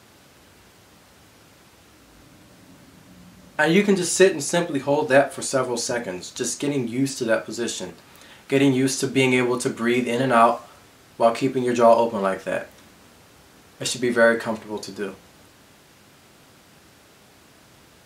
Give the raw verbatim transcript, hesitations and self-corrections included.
And you can just sit and simply hold that for several seconds, just getting used to that position. Getting used to being able to breathe in and out while keeping your jaw open like that. It should be very comfortable to do.